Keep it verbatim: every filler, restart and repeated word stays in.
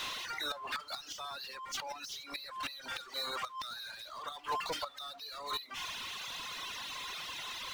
लगभग अंदाज है पवन सिंह ने अपने इंटरव्यू में बताया है। और आप लोग को बता दें और एक